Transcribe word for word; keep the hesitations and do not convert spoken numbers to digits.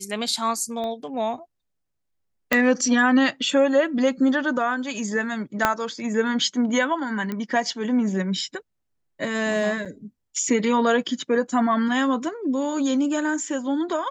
İzleme şansın oldu mu? Evet, yani şöyle Black Mirror'ı daha önce izlemem daha doğrusu izlememiştim diyemem ama hani birkaç bölüm izlemiştim. Hı Ee, hı. Seri olarak hiç böyle tamamlayamadım. Bu yeni gelen sezonu da